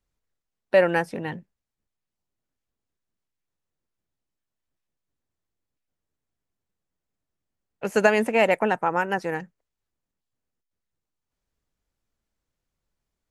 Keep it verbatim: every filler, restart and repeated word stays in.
pero nacional. Usted también se quedaría con la fama nacional.